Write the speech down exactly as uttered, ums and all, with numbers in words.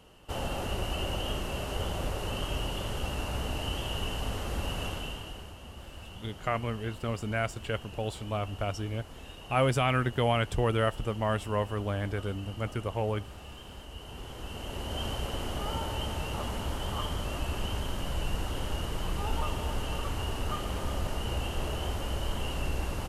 Compliment is known as the NASA Jet Propulsion Lab in Pasadena. I was honored to go on a tour there after the Mars rover landed and went through the whole. Like,